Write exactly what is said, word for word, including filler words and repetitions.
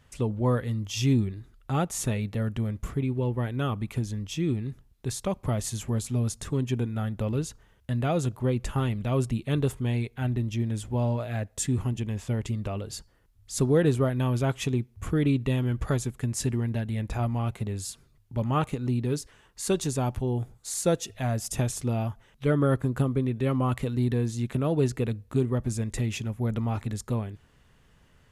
were in June, I'd say they're doing pretty well right now, because in June, the stock prices were as low as two hundred nine dollars. And that was a great time. That was the end of May and in June as well at two hundred thirteen dollars. So where it is right now is actually pretty damn impressive, considering that the entire market is, but market leaders such as Apple, such as Tesla, they're American company, they're market leaders. You can always get a good representation of where the market is going.